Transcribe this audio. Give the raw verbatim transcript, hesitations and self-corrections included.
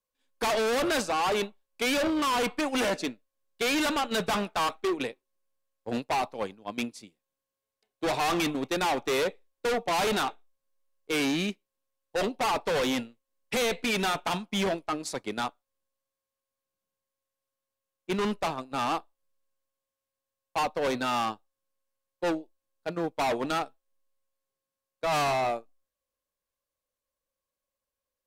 ka ona zain ke yong ngai pe ule chin ke lamat na dang tak pe ule ong pa toy nu aming chi tu hangin u te nau te to pai na ei ong pa toin happy na tampi hong tang sakina inun tang na pa toy na ko kanu pa una ka